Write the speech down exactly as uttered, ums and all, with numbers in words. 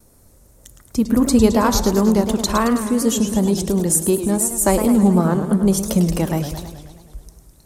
Die blutige Darstellung der totalen physischen Vernichtung des Gegners sei inhuman und nicht kindgerecht.